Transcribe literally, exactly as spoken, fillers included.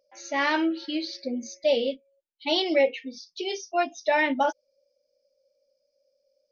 Sam Houston State, Heinrich was two sports stars in basketball.